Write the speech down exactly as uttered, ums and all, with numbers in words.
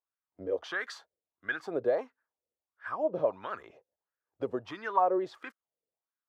Milkshakes? Minutes in the day? How about money? The Virginia Lottery's fifty